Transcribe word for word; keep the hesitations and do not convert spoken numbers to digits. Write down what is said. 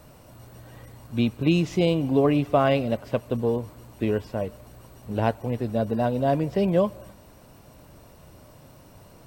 be pleasing, glorifying, and acceptable to your sight. Lahat pong ito dinadalangin namin sa inyo